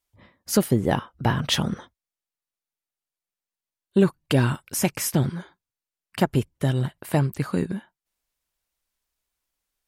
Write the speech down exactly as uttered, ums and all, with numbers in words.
Sofia Berntsson. Lucka sexton. Kapitel femtiosju.